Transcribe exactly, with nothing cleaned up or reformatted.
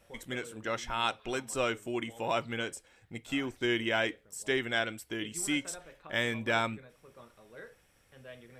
Six minutes from Josh Hart, Bledsoe forty-five minutes, Nikhil thirty-eight, Stephen Adams thirty-six, and um,